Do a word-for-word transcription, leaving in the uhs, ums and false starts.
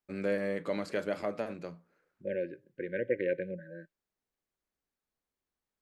¿Dónde, cómo es que has viajado tanto? Bueno, yo- primero porque ya tengo una edad.